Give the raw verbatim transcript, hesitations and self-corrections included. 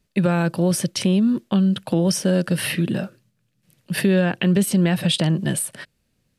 über große Themen und große Gefühle. Für ein bisschen mehr Verständnis.